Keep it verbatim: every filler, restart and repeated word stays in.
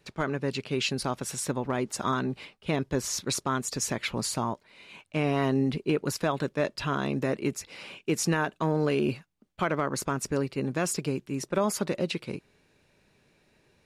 Department of Education's Office of Civil Rights on campus response to sexual assault. And it was felt at that time that it's it's not only part of our responsibility to investigate these, but also to educate.